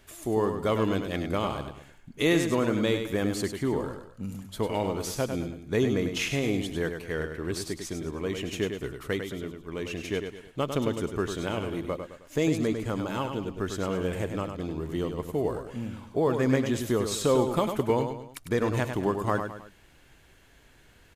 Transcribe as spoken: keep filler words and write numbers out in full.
for government and God is going to make them secure. So all of a sudden, they may change their characteristics in the relationship, their traits in the relationship, not so much the personality, but things may come out in the personality that had not been revealed before. Or they may just feel so comfortable, they don't have to work hard